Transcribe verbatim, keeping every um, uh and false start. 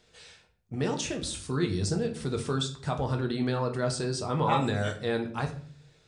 MailChimp's free, isn't it, for the first couple hundred email addresses? I'm on um, there, and I